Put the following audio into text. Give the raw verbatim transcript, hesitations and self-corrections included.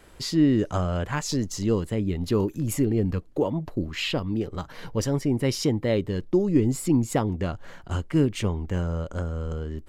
是呃，它是只有在研究异性恋的光谱上面了。我相信在现代的多元性向的呃各种的呃